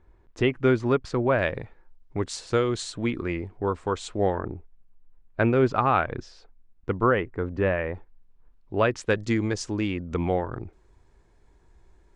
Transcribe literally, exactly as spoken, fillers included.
Take those lips away, which so sweetly were forsworn, and those eyes, the break of day, lights that do mislead the morn.